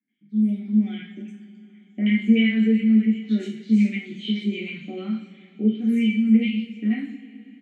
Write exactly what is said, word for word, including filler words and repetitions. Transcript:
Oldu mu artık? Ben diğer ödevime gitti, çizmenin işe diyelim falan. O sıra izinde gitti.